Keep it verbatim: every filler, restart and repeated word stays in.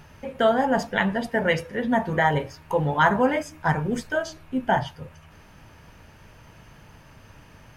Todas las plantas terrestres naturales, como árboles, arbustos y pastos.